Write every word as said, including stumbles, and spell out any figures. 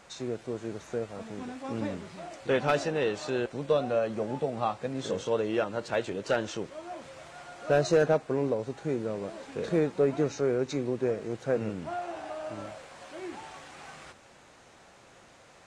这个做这个碎花动作。嗯，对他现在也是不断的游动哈，跟你所说的一样，他采取的战术。但现在他不能老是退，你知道吧？退到一定时候也要进攻，对，有态度。嗯。嗯